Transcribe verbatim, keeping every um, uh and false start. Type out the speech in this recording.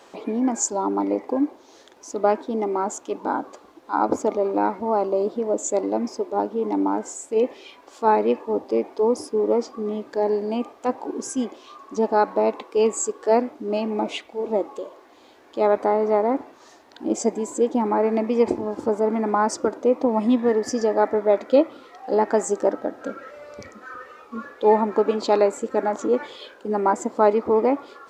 अस्सलाम वालेकुम। सुबह की नमाज के बाद आप सल्लल्लाहु अलैहि वसल्लम सुबह की नमाज से फ़ारिग होते तो सूरज निकलने तक उसी जगह बैठ के ज़िक्र में मशगूल रहते। क्या बताया जा रहा है इस हदीस से कि हमारे नबी जब फजर में नमाज़ पढ़ते तो वहीं पर उसी जगह पर बैठ के अल्लाह का ज़िक्र करते। तो हमको भी इंशाल्लाह ऐसे ही करना चाहिए कि नमाज से फ़ारिग हो गए